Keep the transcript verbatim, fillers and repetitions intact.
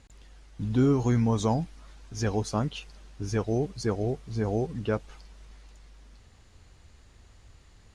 deux rue Mauzan, zéro cinq, zéro zéro zéro Gap